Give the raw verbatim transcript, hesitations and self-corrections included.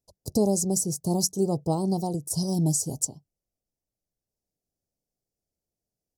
ktoré sme si starostlivo plánovali celé mesiace.